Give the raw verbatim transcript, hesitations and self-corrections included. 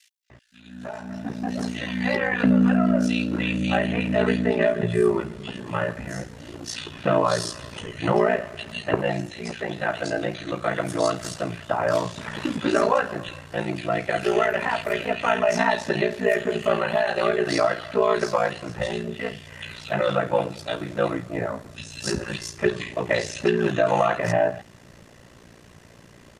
I don't know. I hate everything having to do with my appearance, so I ignore it, and then these things happen that make it look like I'm going for some style, but I wasn't. And like, I've been wearing a hat, but I can't find my hat, so yesterday I couldn't find my hat. I went to the art store to buy some pens and shit, and I was like, well, at least nobody, you know, this is, okay, this is a Devil Locker hat.